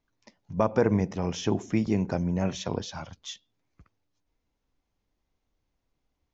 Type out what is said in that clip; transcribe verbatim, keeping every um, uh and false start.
Va permetre al seu fill encaminar-se a les arts.